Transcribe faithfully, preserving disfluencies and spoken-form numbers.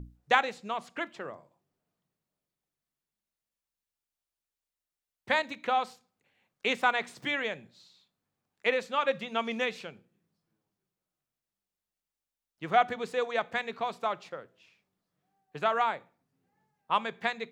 That is not scriptural. Pentecost is an experience. It is not a denomination. You've heard people say we are Pentecostal church. Is that right? I'm a Pentecostal